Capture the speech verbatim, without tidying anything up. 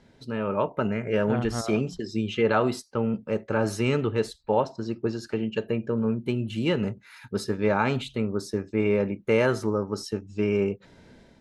na Europa, né? É onde as Aham. ciências em geral estão é, trazendo respostas e coisas que a gente até então não entendia, né? Você vê Einstein, você vê ali Tesla, você vê